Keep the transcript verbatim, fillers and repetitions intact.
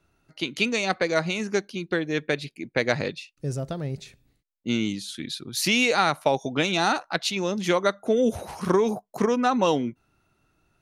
Quem, quem ganhar pega a Rensga, quem perder pede, pega a Red. Exatamente. Isso, isso. Se a Falco ganhar, a Team One joga com o Cru na mão.